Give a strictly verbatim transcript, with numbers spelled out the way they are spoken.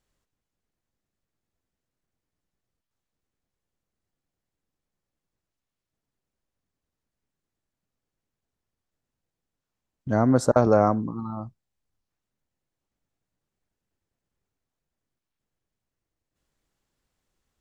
يا عم سهلة يا عم انا.